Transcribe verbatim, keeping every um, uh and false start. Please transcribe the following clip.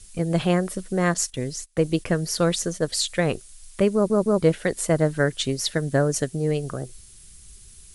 In the hands of masters, they become sources of strength. They will will a different set of virtues from those of New England.